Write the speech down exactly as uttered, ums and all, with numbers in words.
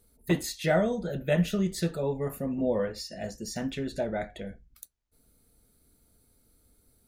Fitzgerald eventually took over from Morris as the center's director.